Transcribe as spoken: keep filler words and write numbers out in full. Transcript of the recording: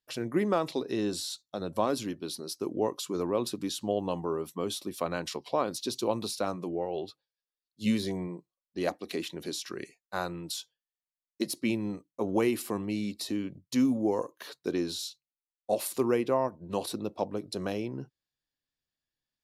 And Greenmantle is an advisory business that works with a relatively small number of mostly financial clients just to understand the world using the application of history. And it's been a way for me to do work that is off the radar, not in the public domain.